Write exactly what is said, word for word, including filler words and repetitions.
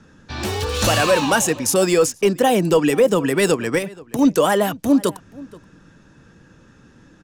Para ver más episodios, entra en doble u doble u doble u punto ala punto com.